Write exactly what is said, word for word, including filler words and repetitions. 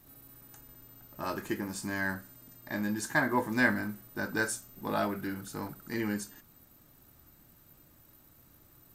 uh, the kick and the snare, and then just kind of go from there, man. That that's what I would do. So anyways.